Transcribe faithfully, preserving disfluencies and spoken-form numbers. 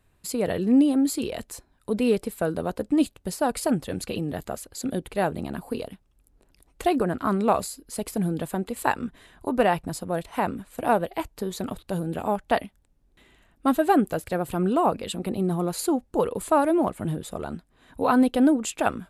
Linnémuseet, och det är till följd av att ett nytt besökscentrum ska inrättas som utgrävningarna sker. Trädgården anlades sextonhundrafemtiofem och beräknas ha varit hem för över ettusenåttahundra arter. Man förväntas gräva fram lager som kan innehålla sopor och föremål från hushållen, och Annika Nordström